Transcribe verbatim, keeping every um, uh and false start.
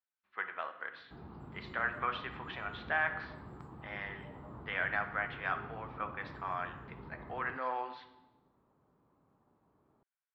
for developers. They started mostly focusing on stacks, and they are now branching out more focused on things like ordinals,